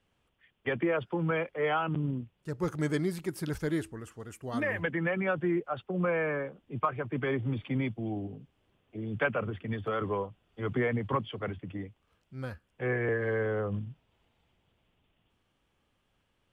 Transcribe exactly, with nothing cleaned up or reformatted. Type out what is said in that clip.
Γιατί ας πούμε εάν... Και που εκμηδενίζει και τις ελευθερίες πολλές φορές του άλλου. Ναι, με την έννοια ότι ας πούμε υπάρχει αυτή η περίφημη σκηνή που... η τέταρτη σκηνή στο έργο, η οποία είναι η πρώτη σοκαριστική. Ναι. Ε,